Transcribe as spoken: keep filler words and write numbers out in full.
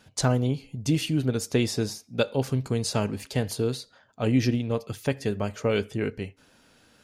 Tiny, diffuse metastases that often coincide with cancers are usually not affected by cryotherapy.